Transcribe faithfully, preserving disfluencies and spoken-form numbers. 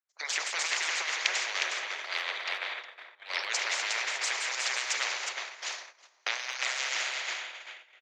Consigo fazer direito muito para fora. Uma voz para fora não consigo fazer direito não.